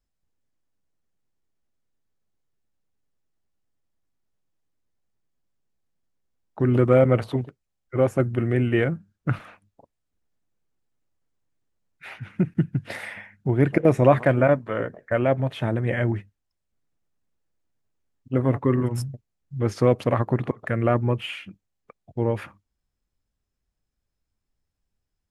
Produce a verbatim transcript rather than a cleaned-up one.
كل ده مرسوم في راسك بالملي ها؟ وغير كده صلاح كان لاعب كان لاعب ماتش عالمي قوي. ليفر كله. بس هو بصراحة كورتوا كان لاعب ماتش خرافي.